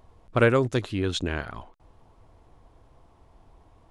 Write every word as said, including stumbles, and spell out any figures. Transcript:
but I don't think he is now.